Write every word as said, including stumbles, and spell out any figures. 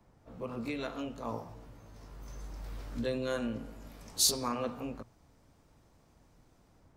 pergilah engkau dengan semangat engkau